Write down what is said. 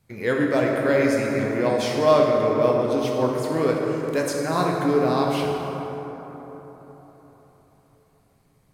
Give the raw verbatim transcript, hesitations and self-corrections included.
everybody crazy and we all shrug and go, well, we'll just work through it. That's not a good option.